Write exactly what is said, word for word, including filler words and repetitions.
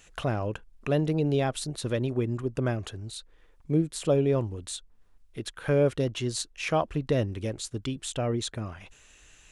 cloud, blending in the absence of any wind with the mountains, moved slowly onwards, its curved edges sharply denned against the deep starry sky.